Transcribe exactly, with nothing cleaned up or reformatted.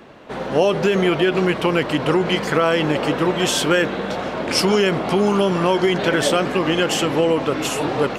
Odem i odjednom je to neki drugi kraj, neki drugi svet. Čujem puno, mnogo interesantnog, inače sam volao da, da